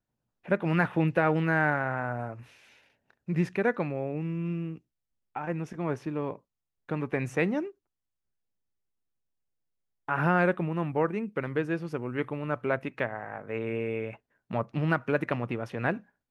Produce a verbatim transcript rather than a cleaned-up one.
Era como una junta, una... Disque era como un... Ay, no sé cómo decirlo. Cuando te enseñan. Ajá, era como un onboarding, pero en vez de eso se volvió como una plática de... mo- Una plática motivacional.